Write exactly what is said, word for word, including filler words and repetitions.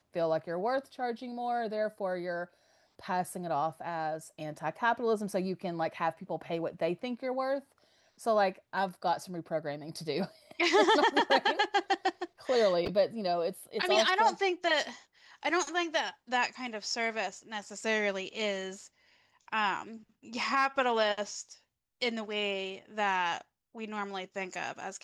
feel like you're worth charging more, therefore you're passing it off as anti-capitalism so you can like have people pay what they think you're worth. So like I've got some reprogramming to do. Clearly, but you know, it's it's I mean, also... I don't think that I don't think that that kind of service necessarily is um capitalist in the way that we normally think of as